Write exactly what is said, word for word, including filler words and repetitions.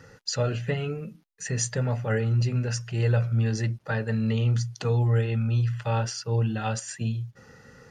Solfaing system of arranging the scale of music by the names do, re, mi, fa, sol, la, si.